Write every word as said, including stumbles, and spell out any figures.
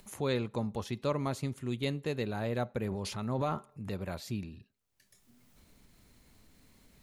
fue el compositor más influyente de la era pre-bossa nova de Brasil.